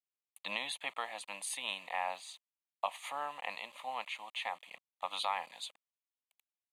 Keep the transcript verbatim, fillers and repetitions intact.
The newspaper has been seen as a firm and influential champion of Zionism.